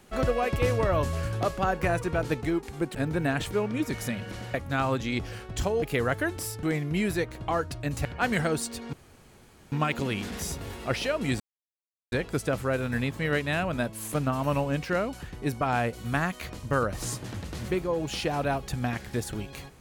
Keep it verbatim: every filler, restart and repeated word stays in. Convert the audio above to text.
Go to Y K World, a podcast about the goop and the Nashville music scene. Technology told Y K Records, doing music, art, and tech. I'm your host, Michael Eads. Our show music, the stuff right underneath me right now, and that phenomenal intro is by Mac Burris. Big old shout out to Mac this week.